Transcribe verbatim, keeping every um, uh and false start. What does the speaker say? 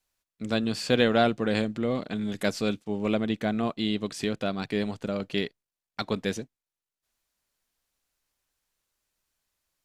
Daño cerebral, por ejemplo, en el caso del fútbol americano y boxeo está más que demostrado que acontece.